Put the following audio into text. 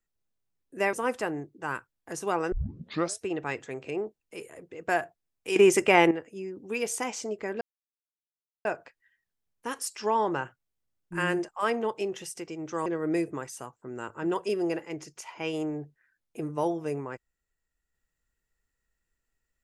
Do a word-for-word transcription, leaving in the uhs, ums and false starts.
there's I've done that as well, and just been about drinking, but it is, again, you reassess and you go, look, look that's drama. Mm. And I'm not interested in drama. I'm going to remove myself from that. I'm not even going to entertain involving myself